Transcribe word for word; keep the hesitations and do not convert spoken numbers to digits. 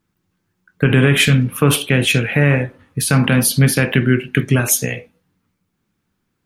The direction "First catch your hare" is sometimes misattributed to Glasse.